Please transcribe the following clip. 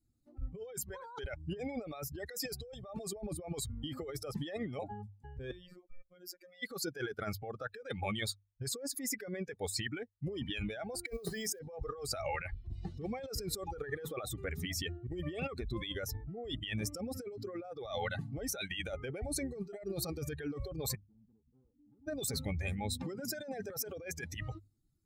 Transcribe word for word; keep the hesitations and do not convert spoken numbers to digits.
Oh, espera, espera. Bien, una más. Ya casi estoy. Vamos, vamos, vamos. Hijo, ¿estás bien, no? Eh, hijo, parece que mi hijo se teletransporta. ¿Qué demonios? ¿Eso es físicamente posible? Muy bien, veamos qué nos dice Bob Ross ahora. Toma el ascensor de regreso a la superficie. Muy bien lo que tú digas. Muy bien, estamos del otro lado ahora. No hay salida. Debemos encontrarnos antes de que el doctor nos... ¿Dónde nos escondemos? Puede ser en el trasero de este tipo.